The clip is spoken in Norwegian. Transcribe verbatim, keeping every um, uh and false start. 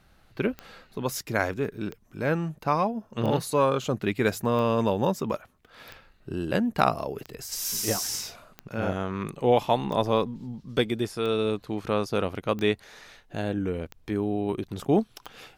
Så bare skrev de Len Tao, mm. og så skjønte de ikke resten av navnet hans, så bare Len Tao it is. Ja. Um, og han, altså begge disse to fra Sør-Afrika, de eh, løper jo uten sko.